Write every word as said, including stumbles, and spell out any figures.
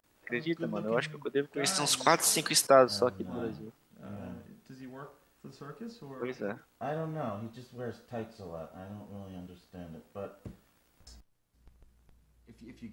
Acredita, mano? Eu acho que eu devo conhecer uns quatro, cinco estados só aqui no Brasil. Does he work for the circus or? Pois é. I don't know. He just wears tights a lot. I don't really understand it, but if if you